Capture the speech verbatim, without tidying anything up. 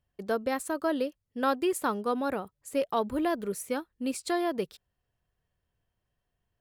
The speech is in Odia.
ବେଦବ୍ୟାସ ଗଲେ ନଦୀ ସଙ୍ଗମର ସେ ଅଭୂଲା ଦୃଶ୍ୟ ନିଶ୍ଚୟ ଦେଖି